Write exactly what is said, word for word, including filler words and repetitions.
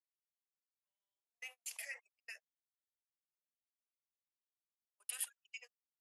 那你看你这个，我就说你这个